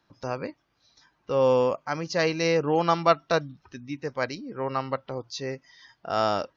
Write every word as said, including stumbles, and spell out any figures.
করতে হবে। তো আমি চাইলে রো নাম্বারটা দিতে পারি। রো নাম্বারটা হচ্ছে